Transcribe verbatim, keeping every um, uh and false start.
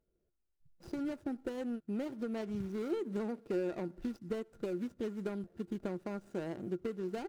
Sonia Fontaine, maire de Malizier, donc euh, en plus d'être vice-présidente de Petite Enfance euh, de P deux A,